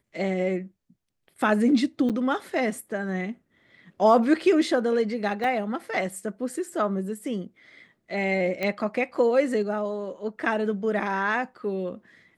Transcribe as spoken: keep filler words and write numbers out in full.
é, fazem de tudo uma festa, né? Óbvio que o show da Lady Gaga é uma festa por si só, mas assim, é, é qualquer coisa, igual o, o cara do buraco.